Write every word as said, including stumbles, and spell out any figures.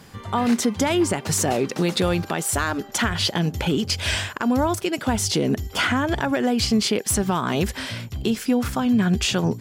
On today's episode, we're joined by Sam, Tash and Peach, and we're asking the question, can a relationship survive if you're financial